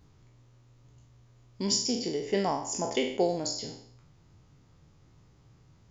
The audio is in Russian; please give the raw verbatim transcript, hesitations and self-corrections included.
мстители финал смотреть полностью